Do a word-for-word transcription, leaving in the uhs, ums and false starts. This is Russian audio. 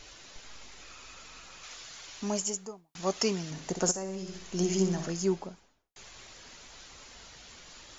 Мы здесь дома. Вот именно. Ты позови Левиного Юга.